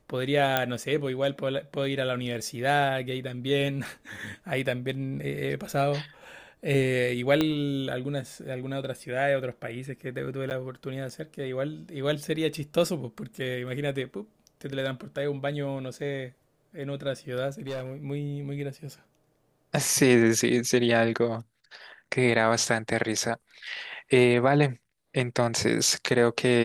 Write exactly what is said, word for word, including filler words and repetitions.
Podría, no sé, pues igual puedo, puedo ir a la universidad, que ahí también, ahí también he pasado. Eh, igual algunas, algunas otras ciudades, otros países que te- tuve la oportunidad de hacer, que igual, igual sería chistoso, pues, porque imagínate, ¡pup! Te teletransportas a un baño, no sé, en otra ciudad, sería muy, muy, muy gracioso. Sí, sí, sí, sería algo que era bastante risa. Eh, vale, entonces creo que